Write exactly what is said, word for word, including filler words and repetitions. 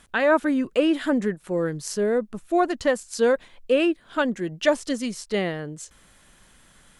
I offer you eight hundred for him, sir. Before the test, sir. Eight hundred, just as he stands.